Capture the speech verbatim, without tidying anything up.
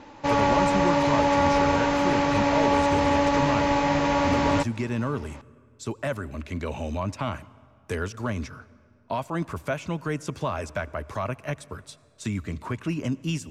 For the ones who work hard to ensure their crew can always go the extra mile, and the ones who get in early so everyone can go home on time, there's Grainger, offering professional-grade supplies backed by product experts so you can quickly and easily